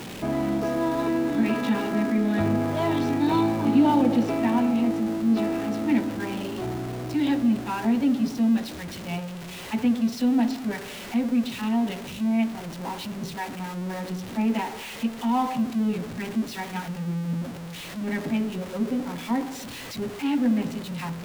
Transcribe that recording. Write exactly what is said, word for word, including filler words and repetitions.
Great job, everyone. There's no... You all would just bow your heads and close your eyes. We're going to pray. Dear Heavenly Father, I thank you so much for today. I thank you so much for every child and parent that is watching this right now. Lord, I just pray that they all can feel your presence right now in the room. Lord, I pray that you will open our hearts to whatever message you have